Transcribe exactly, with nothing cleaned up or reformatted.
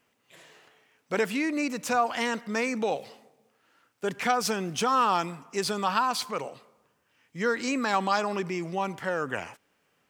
But if you need to tell Aunt Mabel that cousin John is in the hospital, your email might only be one paragraph.